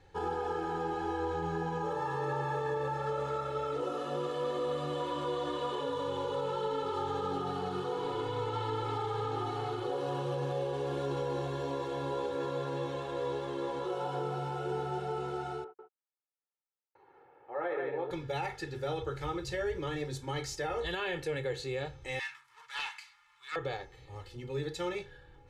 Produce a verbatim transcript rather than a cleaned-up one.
Welcome back to Developer Commentary. My name is Mike Stout. And I am Tony Garcia. And we're back. We are back. Oh, can you believe it, Tony?